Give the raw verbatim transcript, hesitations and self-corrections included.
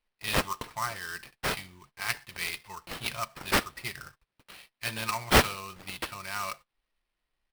is required to activate or key up this repeater. And then also the tone out